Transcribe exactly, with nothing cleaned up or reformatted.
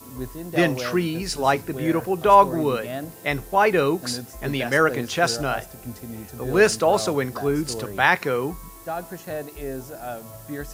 Then trees like the beautiful dogwood and white oaks and the American chestnut. The list also includes tobacco, Dogfish Head is a beer